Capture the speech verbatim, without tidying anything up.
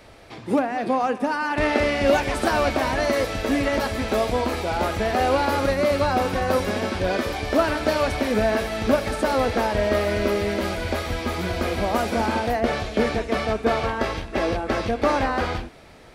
Vuoi voltare, vuoi che sta voltare, mire da fin do mundo, te voy a abrir, voy a te un vender, guarda te voy a escribir, vuoi che sta voltare, vuoi voltare, dice che sto più mal, que ya no hay temporal.